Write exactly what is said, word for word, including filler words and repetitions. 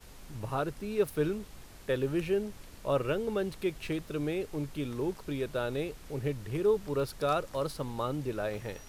भारतीय film, television और रंगमंच के क्षेत्र में उनकी लोकप्रियता ने उन्हें ढेरों पुरस्कार और सम्मान दिलाए हैं।